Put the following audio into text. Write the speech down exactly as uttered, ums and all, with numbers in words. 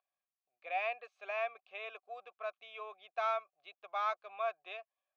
grand slam खेलकूद प्रतियोगिता जीतबाक मध्य